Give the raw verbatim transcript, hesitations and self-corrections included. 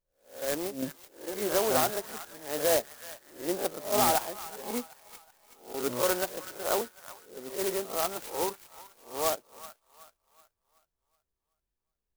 فاهمني؟ يجي يزود عندك حس الانعزال اللي انت بتطلع على حس قوي وبتقارن نفسك كتير قوي، فبالتالي بينطلع عندك شعور هو